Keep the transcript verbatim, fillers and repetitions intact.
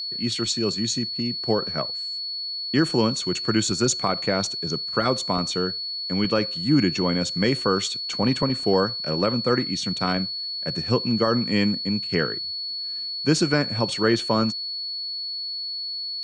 Easter Seals U C P Port Health. Earfluence, which produces this podcast, is a proud sponsor, and we'd like you to join us May first, twenty twenty-four at eleven thirty Eastern Time at the Hilton Garden Inn in Cary. This event helps raise funds